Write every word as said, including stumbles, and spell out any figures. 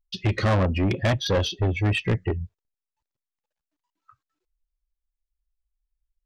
ecology, access is restricted.